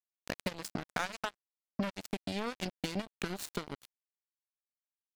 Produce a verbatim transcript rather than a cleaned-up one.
der kaldes en fejre, når vi kan give en denne dødsstød.